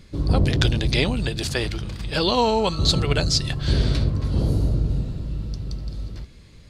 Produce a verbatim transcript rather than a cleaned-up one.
That'd be good in the game, wouldn't it? If they had, hello, and somebody would answer you.